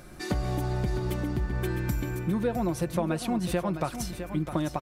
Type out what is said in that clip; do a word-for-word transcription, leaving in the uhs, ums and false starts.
Nous verrons dans cette formation différentes parties. Une première partie